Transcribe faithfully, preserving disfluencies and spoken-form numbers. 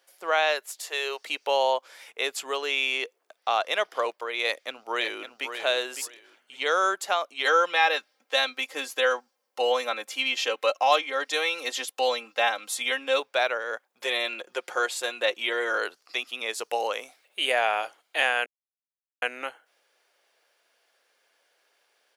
threats to people, it's really uh, inappropriate and rude and because rude. you're tell you're mad at them because they're bullying on a T V show, but all you're doing is just bullying them. So you're no better than the person that you're thinking is a bully. Yeah, and, and